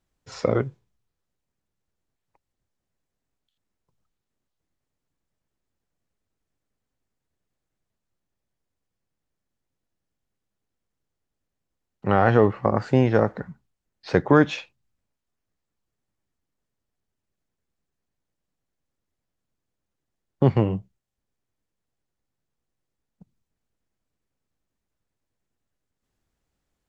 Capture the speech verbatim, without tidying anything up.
sabe? Ah, já ouvi falar assim já, cara. Você curte? Uhum.